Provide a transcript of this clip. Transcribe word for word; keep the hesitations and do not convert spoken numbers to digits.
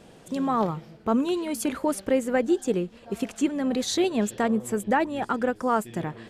Немало. По мнению сельхозпроизводителей, эффективным решением станет создание агрокластера,